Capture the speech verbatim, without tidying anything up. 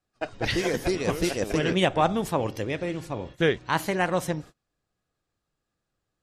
Sigue, sigue, sigue, sigue. Bueno, mira, pues hazme un favor, te voy a pedir un favor. Sí. Haz el arroz en...